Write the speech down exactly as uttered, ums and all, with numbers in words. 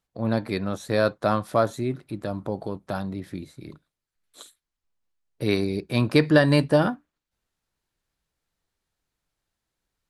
Una que no sea tan fácil y tampoco tan difícil. Eh, ¿en qué planeta